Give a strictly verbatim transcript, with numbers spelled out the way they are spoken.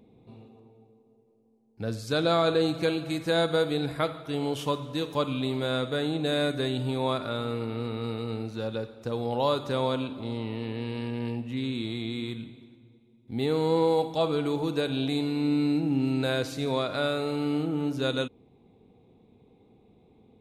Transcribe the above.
نزل عليك الكتاب بالحق مصدقا لما بين يديه وأنزل التوراة والإنجيل من قبل هدى للناس وأنزل